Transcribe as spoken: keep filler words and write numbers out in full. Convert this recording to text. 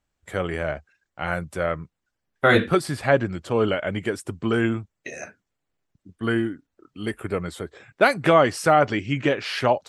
curly hair, and um, Very... he puts his head in the toilet, and he gets the blue, yeah, blue liquid on his face. That guy, sadly, he gets shot